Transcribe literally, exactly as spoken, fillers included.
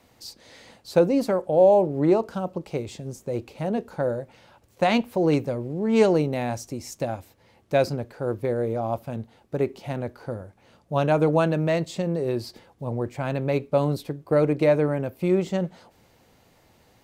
So these are all real complications. They can occur. Thankfully, the really nasty stuff doesn't occur very often, but it can occur. One other one to mention is when we're trying to make bones to grow together in a fusion,